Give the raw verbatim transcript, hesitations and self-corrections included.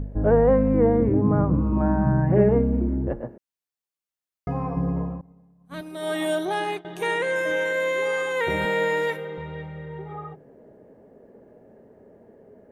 Hey, hey, mama, hey. I know you like it.